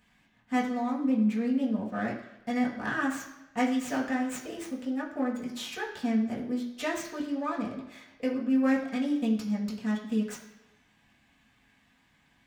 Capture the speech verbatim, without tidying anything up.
had long been dreaming over it, and at last, as he saw Guy's face looking upwards, it struck him that it was just what he wanted. It would be worth anything to him to catch the ex-